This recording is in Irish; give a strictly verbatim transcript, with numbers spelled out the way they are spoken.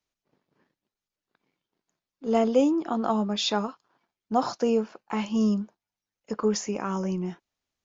Le linn an ábhar seo, nach dtaobh a shuím i gcúrsaí ealaíne.